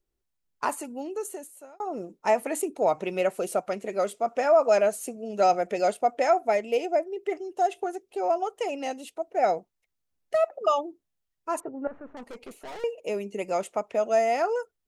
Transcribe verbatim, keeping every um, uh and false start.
A segunda sessão, aí eu falei assim, pô, a primeira foi só para entregar os papel, agora a segunda ela vai pegar os papel, vai ler e vai me perguntar as coisas que eu anotei, né, dos papel. Bom, a segunda sessão, o que que foi? Eu entregar os papel a ela.